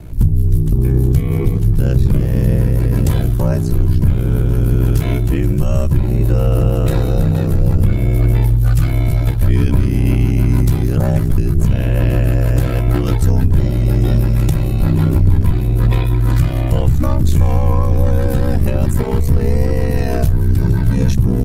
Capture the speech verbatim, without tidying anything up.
Der Schnee fällt so schnell immer wieder. Für mich reicht die Zeit nur zum Weg. Hoffnungsvoll, herzlos leer, wir spüren